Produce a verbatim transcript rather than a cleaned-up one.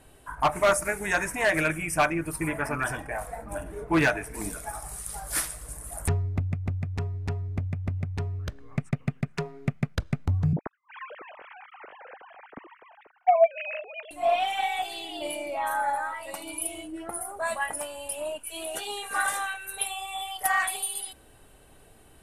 आपके पास तरह कोई आदेश नहीं आया कि लड़की की शादी है तो उसके लिए पैसा दे सकते हैं आप? कोई आदेश नहीं। बने की मम्मी गई